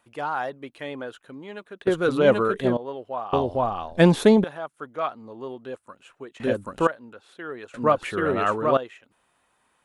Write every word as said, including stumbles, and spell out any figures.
The guide became as communicative as, as ever in a little while, little while, and seemed to have forgotten the little difference which difference. had threatened a serious rupture in our relation.